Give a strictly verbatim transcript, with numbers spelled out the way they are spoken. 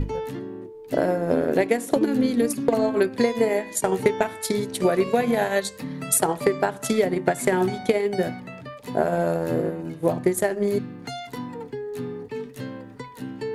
Euh, la gastronomie, le sport, le plein air, ça en fait partie. Tu vois, les voyages, ça en fait partie. Aller passer un week-end, euh, voir des amis.